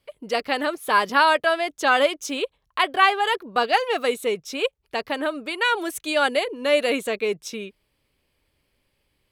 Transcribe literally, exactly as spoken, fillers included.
जखन हम साझा ऑटोमे चढ़ैत छी आ ड्राइवरक बगलमे बैसैत छी तखन हम बिना मुसुकियौने नहि रहि सकैत छी।